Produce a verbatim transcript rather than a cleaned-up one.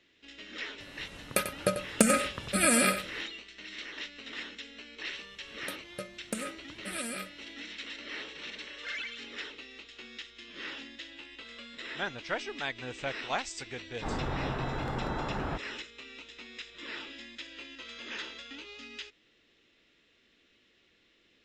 Man, the treasure magnet effect lasts a good bit.